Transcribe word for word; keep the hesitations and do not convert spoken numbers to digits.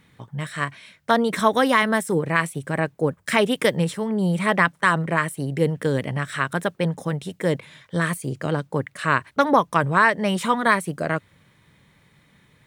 นะคะตอนนี้เขาก็ย้ายมาสู่ราศีกรกฎใครที่เกิดในช่วงนี้ถ้านับตามราศีเดือนเกิดนะคะก็จะเป็นคนที่เกิดราศีกรกฎค่ะต้องบอกก่อนว่าในช่องราศีกรกฎ